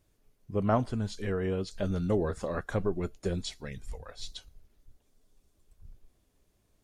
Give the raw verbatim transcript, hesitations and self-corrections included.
The mountainous areas and the north are covered with dense rainforest.